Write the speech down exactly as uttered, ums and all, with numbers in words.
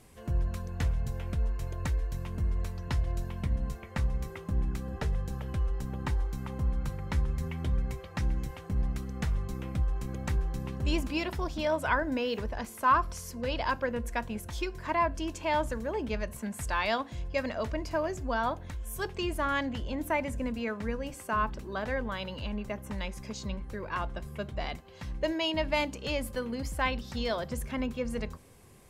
These beautiful heels are made with a soft suede upper that's got these cute cutout details that really give it some style. You have an open toe as well. Slip these on. The inside is going to be a really soft leather lining, and you've got some nice cushioning throughout the footbed. The main event is the loose side heel. It just kind of gives it a